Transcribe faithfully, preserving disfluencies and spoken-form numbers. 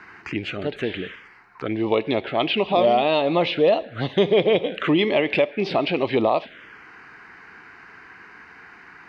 Clean Chant. Tatsächlich. Dann, wir wollten ja Crunch noch haben. Ja, immer schwer. Cream, Eric Clapton, Sunshine of Your Love.